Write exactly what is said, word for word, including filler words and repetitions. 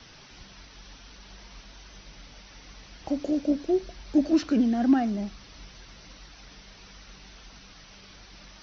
Ку-ку-ку-ку, кукушка ненормальная.